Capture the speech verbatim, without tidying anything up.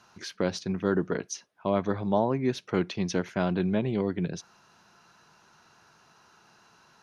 expressed in vertebrates; however, homologous proteins are found in many organisms.